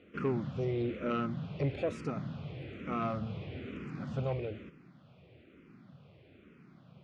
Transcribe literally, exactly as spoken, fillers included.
called the um, imposter um, phenomenon.